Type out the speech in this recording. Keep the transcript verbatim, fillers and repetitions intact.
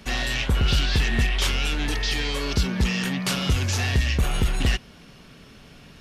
She couldn't have came with you to where them thugs at.